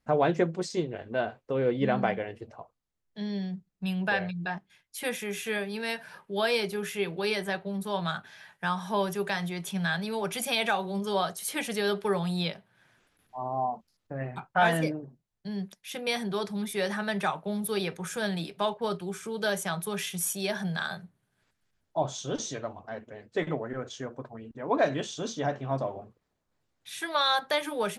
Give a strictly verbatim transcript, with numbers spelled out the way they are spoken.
他完全不吸引人的，都有一两百个人去投。嗯，明白明白，确实是因为我也就是我也在工作嘛，然后就感觉挺难的，因为我之前也找工作，就确实觉得不容易。哦，对，而且，看，嗯，身边很多同学他们找工作也不顺利，包括读书的想做实习也很难。哦，实习的嘛，哎，对，这个我就持有不同意见。我感觉实习还挺好找工作。是吗？但是我身